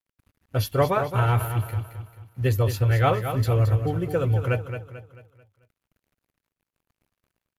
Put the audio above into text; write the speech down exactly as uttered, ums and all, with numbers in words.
Es troba a Àfrica: des del Senegal fins a la República Democràtica.